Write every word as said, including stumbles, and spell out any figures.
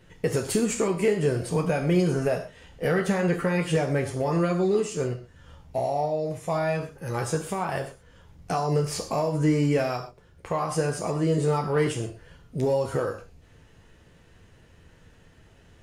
It's a two-stroke engine, so what that means is that every time the crankshaft makes one revolution, all five, and I said five, elements of the uh, process of the engine operation will occur.